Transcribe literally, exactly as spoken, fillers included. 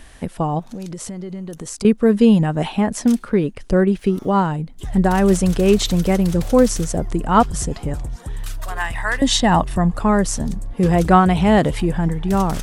Fall, we descended into the steep ravine of a handsome creek thirty feet wide, and I was engaged in getting the horses up the opposite hill when I heard a shout from Carson, who had gone ahead a few hundred yards.